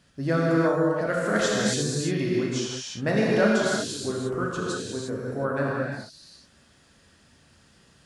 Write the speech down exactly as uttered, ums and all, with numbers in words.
The young girl had a freshness and beauty which many duchesses would have purchased with their coronets.